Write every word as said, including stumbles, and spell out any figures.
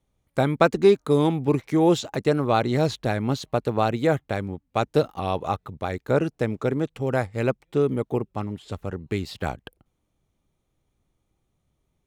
تَمہِ پَتہٕ گٔے کٲم بہٕ رُکیووُس اَتٮ۪ن واریاہَس ٹایمَس پَتہٕ واریاہ ٹایمہٕ پَتہٕ آو اکھ بایکَر تٔمۍ کٔر مےٚ تھوڑا ہیٚلٕپ تہٕ مےٚ کوٚر پَنُن سفر بیٚیہِ سٹاٹ۔